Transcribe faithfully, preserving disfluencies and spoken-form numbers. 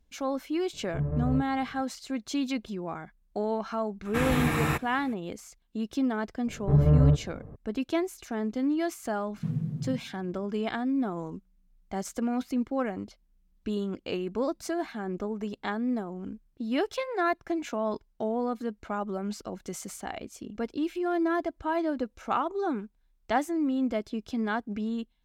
control future. No matter how strategic you are or how brilliant your plan is, you cannot control future, but you can strengthen yourself to handle the unknown. That's the most important. Being able to handle the unknown. You cannot control all of the problems of the society, but if you are not a part of the problem, doesn't mean that you cannot be